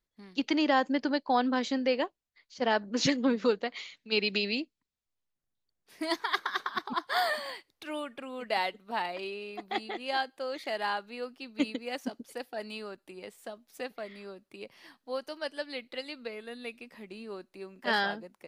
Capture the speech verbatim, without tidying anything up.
हम्म। इतनी रात में तुम्हें कौन भाषण देगा? शराब शराबी बोलता है, मेरी बीवी। ट्रू ट्रू डैड भाई। बीवियां तो, शराबियों की बीवियां सबसे फनी होती है, सबसे फनी होती है। वो तो मतलब लिटरली बेलन लेके खड़ी होती है उनका हाँ, स्वागत